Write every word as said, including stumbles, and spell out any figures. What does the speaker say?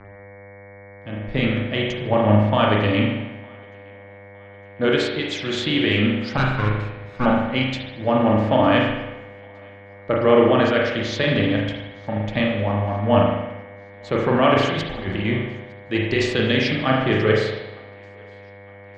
and ping eight one one five again, notice it's receiving traffic from eight one one five, but router one is actually sending it from ten one one one. So from router three's point of view, the destination I P address